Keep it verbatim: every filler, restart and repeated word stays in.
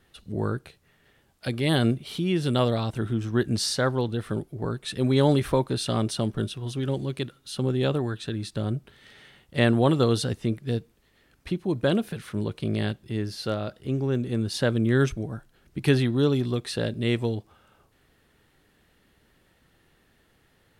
work. Again, he's another author who's written several different works, and we only focus on some principles. We don't look at some of the other works that he's done. And one of those I think that people would benefit from looking at is uh, England in the Seven Years' War, because he really looks at naval